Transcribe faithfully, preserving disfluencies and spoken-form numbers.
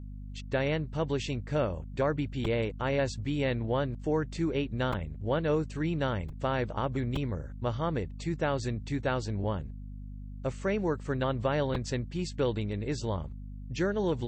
Diane Publishing Co., Derby P A, I S B N one four two eight nine one zero three nine five. Abu Nimer, Muhammad two thousand to two thousand one. A Framework for Nonviolence and Peacebuilding in Islam. Journal of